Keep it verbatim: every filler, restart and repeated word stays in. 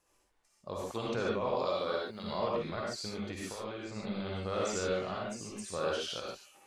Aufgrund der Bauarbeiten am Audimax findet die Vorlesung in den Hörsälen eins und zwei statt.